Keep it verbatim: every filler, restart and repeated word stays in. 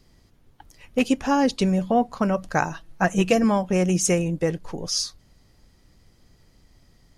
L'équipage de Miro Konopka a également réalisé une belle course.